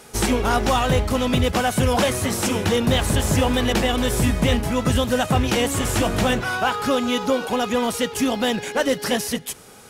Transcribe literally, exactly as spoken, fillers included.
Avoir l'économie n'est pas la seule en récession. Les mères se surmènent, les pères ne subviennent plus aux besoins de la famille et se surprennent à cogner donc quand la violence est urbaine. La détresse est